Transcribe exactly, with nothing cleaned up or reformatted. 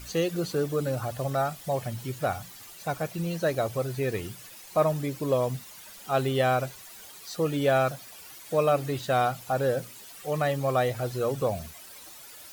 से गोसो बोनो हाथावना मावथांखिफ्रा साखाथिनि जायगाफोर जेरै पारम्बिकुलम, आलियार, शोलियार, पलार दैसा आरो अनायमलाई हाजोआव दं।